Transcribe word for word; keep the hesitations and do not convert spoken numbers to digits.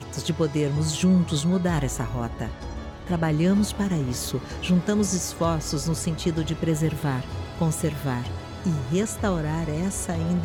de podermos juntos mudar essa rota. Trabalhamos para isso, juntamos esforços no sentido de preservar, conservar e restaurar essa ainda